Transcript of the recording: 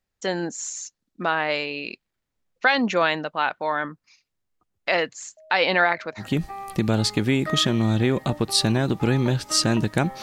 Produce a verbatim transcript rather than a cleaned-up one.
since my friend joined the platform, it's I interact with her. Την Παρασκευή είκοσι Ιανουαρίου από τις εννιά το πρωί μέχρι τις έντεκα